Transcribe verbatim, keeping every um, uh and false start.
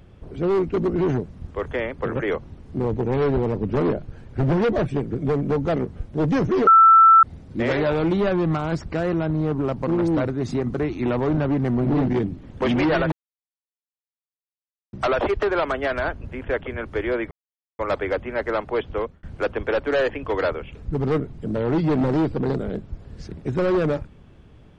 ¿Sabe usted por qué es eso? ¿Por qué? ¿Por el frío? No, por no llevar la contraria. ¿Por qué pasa, don, don Carlos? Porque tiene frío. En Valladolid además cae la niebla por uh. las tardes siempre y la boina viene muy, muy bien. bien. Pues mira, la... a las siete de la mañana, dice aquí en el periódico, con la pegatina que le han puesto, la temperatura es de cinco grados. No, perdón, en Valladolid y en Madrid esta mañana, ¿eh? Sí. Esta mañana